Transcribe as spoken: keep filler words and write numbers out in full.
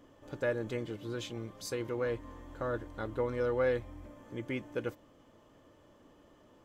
Put that in a dangerous position. Saved away. Card. Now going the other way. And he beat the def